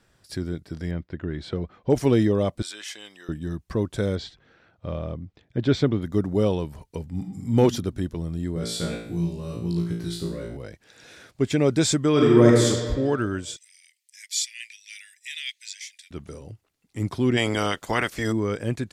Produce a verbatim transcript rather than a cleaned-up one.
to the to the nth degree. So hopefully your opposition, your your protest, um, and just simply the goodwill of, of most of the people in the U S Senate will uh, will look at this the right way. But, you know, disability rights supporters have signed a letter in opposition to the bill, including uh, quite a few uh, entities